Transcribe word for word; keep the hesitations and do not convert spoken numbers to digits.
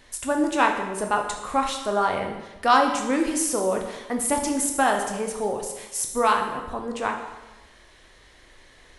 When the dragon was about to crush the lion, Guy drew his sword and, setting spurs to his horse, sprang upon the dragon.